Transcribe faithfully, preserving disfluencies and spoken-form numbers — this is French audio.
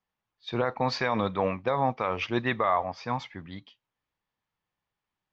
Cela concerne donc davantage le débat en séance publique.